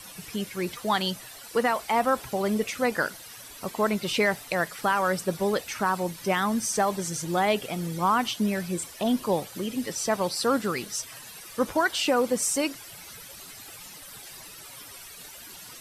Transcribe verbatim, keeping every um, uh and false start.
the P three twenty without ever pulling the trigger. According to Sheriff Eric Flowers, the bullet traveled down Seldes's leg and lodged near his ankle, leading to several surgeries. Reports show the SIG